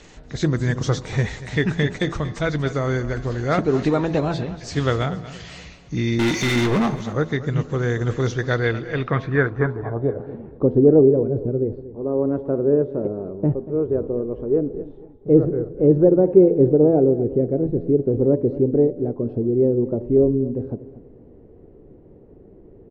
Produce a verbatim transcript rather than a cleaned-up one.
que siempre tiene cosas que, que, que, que contar, siempre está de, de actualidad. Sí, pero últimamente más, ¿eh? Sí, ¿verdad? Y, y bueno, pues a ver qué, qué nos puede qué nos puede explicar el, el consejero Vicente, cuando quiera. Consejero Rovira, buenas tardes. Hola, buenas tardes a vosotros y a todos los oyentes. Es, es verdad que, es verdad, a lo que decía Carles, es cierto, es verdad que siempre la Consellería de Educación deja